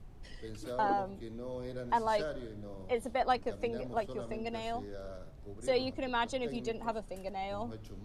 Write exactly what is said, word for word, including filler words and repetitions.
Um, and like it's a bit like a finger, like your fingernail. So you can imagine if you didn't have a fingernail,